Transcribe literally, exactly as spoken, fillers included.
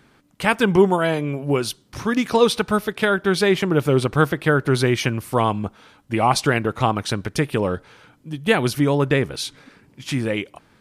Captain Boomerang was pretty close to perfect characterization, but if there was a perfect characterization from the Ostrander comics in particular, yeah, it was Viola Davis. She's a